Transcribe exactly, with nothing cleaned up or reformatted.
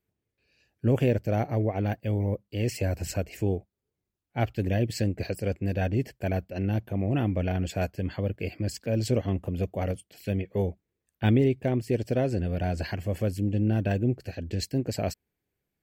لوخ إرترا أو على إورو إيسيا تصادفو أب تقراي بسنك حسرت نداديت كالات عنا كمون أمبلانو سات محورك إحمسكال سروحون كمزكو عرض تسميعو أمريكا مسير ترازن براز حرف فزمدنا داقم كتحدستن كساس